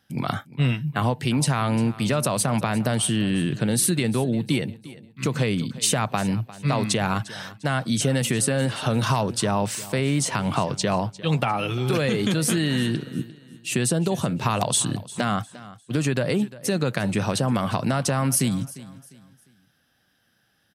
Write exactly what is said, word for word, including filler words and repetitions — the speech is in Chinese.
嘛，嗯，然后平常比较早上班，但是可能四点多五点就可以下班到家。嗯、那以前的学生很好教，非常好教，用打的是不是？对，就是学生都很怕老师。那我就觉得，哎，这个感觉好像蛮好。那加上自己